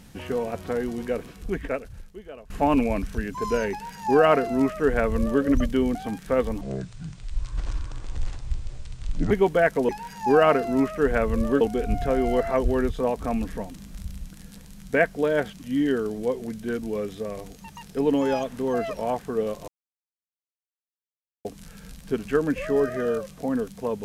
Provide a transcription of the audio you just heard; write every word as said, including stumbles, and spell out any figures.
Show, I tell you, we got we got we got a fun one for you today. We're out at Rooster Heaven. We're going to be doing some pheasant hunting. Let me go back a little. We're out at Rooster Heaven. We're a little bit and tell you where how where this is all coming from. Back last year, what we did was uh, Illinois Outdoors offered a, a to the German Shorthair Pointer Club